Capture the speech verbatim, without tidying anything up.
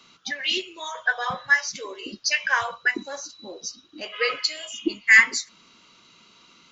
To read more about my story, check out my first post, Adventures in Hans.